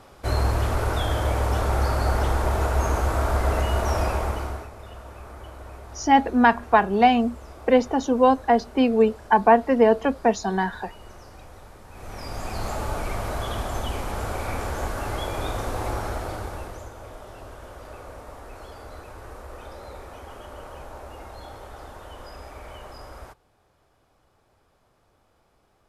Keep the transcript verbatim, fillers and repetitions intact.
Seth MacFarlane presta su voz a Stewie, aparte de otros personajes.